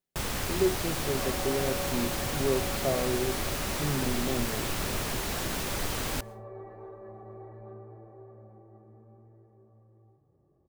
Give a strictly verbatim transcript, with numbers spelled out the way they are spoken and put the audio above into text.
Looking for the creative work card in my memory.